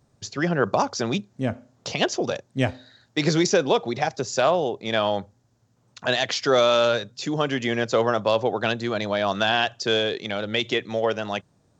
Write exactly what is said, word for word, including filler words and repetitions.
was three hundred bucks, and we yeah. canceled it. Yeah. Because we said, look, we'd have to sell, you know, an extra two hundred units over and above what we're going to do anyway on that to, you know, to make it more than like